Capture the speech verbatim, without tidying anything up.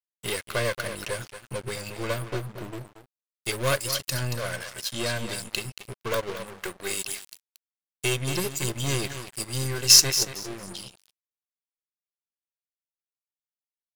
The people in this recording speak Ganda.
eyakaayakanira mu bwengula bw'eggulu ewa ekitangaala ekiyamba ente okulaba omuddo gw'erya. Ebire ebyeru ebyeyolese obulungi